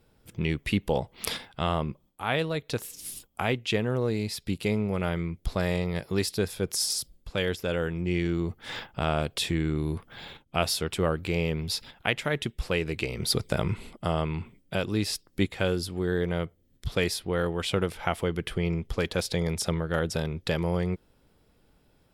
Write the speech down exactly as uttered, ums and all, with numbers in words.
new people. Um, I like to, th- I generally speaking, when I'm playing, at least if it's players that are new uh, to us or to our games, I try to play the games with them, um, at least because we're in a place where we're sort of halfway between playtesting in some regards and demoing.